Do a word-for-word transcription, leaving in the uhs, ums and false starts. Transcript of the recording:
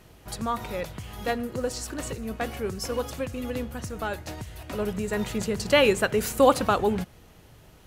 to market, then well, it's just going to sit in your bedroom. So what's been really impressive about a lot of these entries here today is that they've thought about, well,